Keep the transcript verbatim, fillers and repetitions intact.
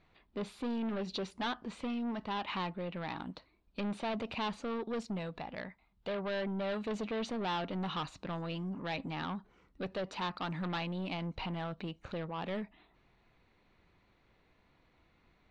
The scene was just not the same without Hagrid around. Inside the castle was no better. There were no visitors allowed in the hospital wing right now, with the attack on Hermione and Penelope Clearwater.